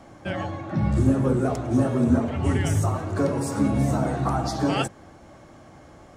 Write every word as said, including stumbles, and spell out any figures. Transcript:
Level up, level up, एक साथ करो स्क्रीन सारे आज करो